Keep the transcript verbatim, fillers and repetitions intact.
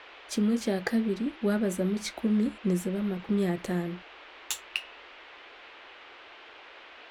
kimwe kyakabiri wabazamu kikumi niziba makumi ataano.